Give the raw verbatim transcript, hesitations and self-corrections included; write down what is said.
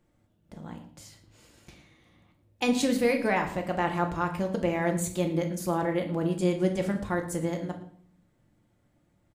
Delight. And she was very graphic about how Pa killed the bear and skinned it and slaughtered it and what he did with different parts of it and the